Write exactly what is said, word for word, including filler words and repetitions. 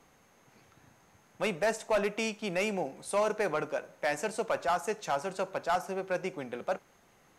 वहीं best quality की नई मूंग सौ रुपए बढ़कर पैंसठ सौ पचास से छियासठ सौ पचास रुपए प्रति क्विंटल पर